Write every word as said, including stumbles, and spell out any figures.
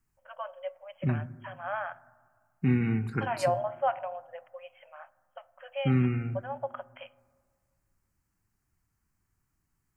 그건 눈에 보이지가 음. 않잖아. 음, 그렇지. 영어, 수학 이런 건 눈에 보이지만. 그래서 그게 음. 어려운 것 같아.